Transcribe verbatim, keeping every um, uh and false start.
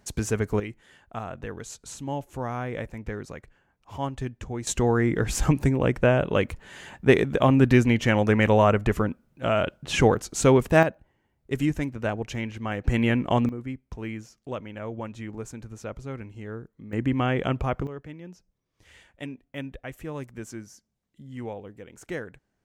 specifically. Uh, there was Small Fry. I think there was like Haunted Toy Story or something like that. Like they on the Disney Channel, they made a lot of different uh, shorts. So if that, if you think that that will change my opinion on the movie, please let me know once you listen to this episode and hear maybe my unpopular opinions. And and I feel like this is, you all are getting scared.